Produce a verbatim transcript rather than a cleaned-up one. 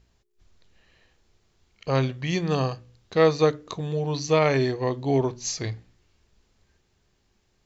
альбина казакмурзаева горцы